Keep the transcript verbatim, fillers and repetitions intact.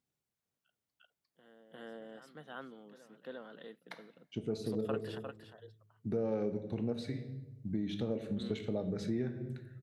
آه سمعت عنه بس بيتكلم على ايه الفيل الازرق؟ شوف يا بس اسطى ما اتفرجتش ده اتفرجتش عليه الصراحه. ده دكتور نفسي بيشتغل في مستشفى امم. العباسية.